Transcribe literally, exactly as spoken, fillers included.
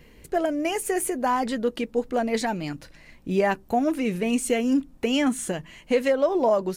pela necessidade do que por planejamento. E a convivência intensa revelou logo